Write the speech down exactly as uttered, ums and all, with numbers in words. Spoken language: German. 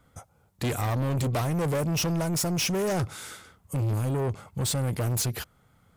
Die Arme und die Beine werden schon langsam schwer und Milo muss seine ganze Kraft